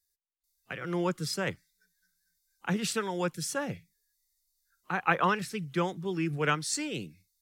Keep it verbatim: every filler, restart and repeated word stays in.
I don't know what to say. I just don't know what to say. I, I honestly don't believe what I'm seeing.